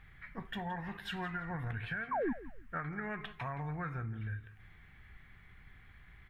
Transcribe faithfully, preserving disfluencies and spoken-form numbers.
Ad tuɣaleḍ ad tettwaliḍ aberkan, rnu ad d-teqqareḍ wa d amellal.